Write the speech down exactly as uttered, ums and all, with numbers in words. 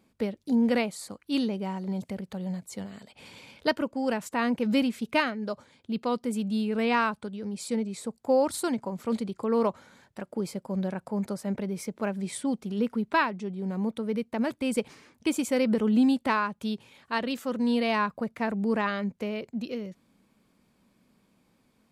per ingresso illegale nel territorio nazionale. La Procura sta anche verificando l'ipotesi di reato di omissione di soccorso nei confronti di coloro, tra cui, secondo il racconto sempre dei sopravvissuti, l'equipaggio di una motovedetta maltese, che si sarebbero limitati a rifornire acqua e carburante di, eh,